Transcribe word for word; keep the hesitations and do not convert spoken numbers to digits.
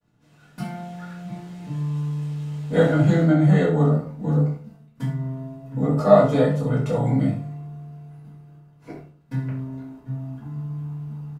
Hit him, hit him in the head with a, with a, with a carjack, so they told me.